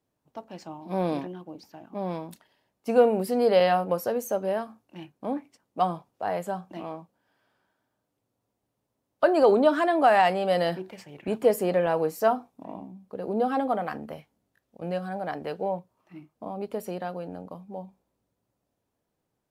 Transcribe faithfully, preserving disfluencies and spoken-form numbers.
답답해서 음. 일은 하고 있어요. 음. 지금 무슨 일이에요? 뭐 서비스업이에요? 네. 응? 어, 바에서? 네. 어. 언니가 운영하는 거야? 아니면은 밑에서 일을, 밑에서 일을 하고 있어? 어, 그래. 운영하는 거는 안 돼. 운영하는 건 안 되고 네. 어, 밑에서 일하고 있는 거 뭐